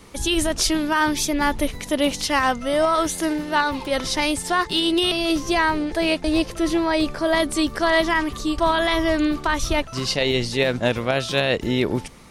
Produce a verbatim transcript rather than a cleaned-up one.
Ich zatrzymywałam się na tych, których trzeba było, ustępowałam pierwszeństwa i nie jeździłam tak jak niektórzy moi koledzy i koleżanki po lewym pasie. Dzisiaj jeździłem na rowerze i uczyłem